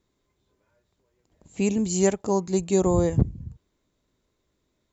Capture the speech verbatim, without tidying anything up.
фильм зеркало для героя